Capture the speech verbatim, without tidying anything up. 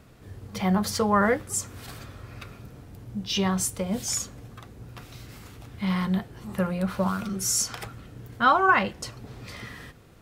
Ten of Swords, Justice, and Three of Wands. All right.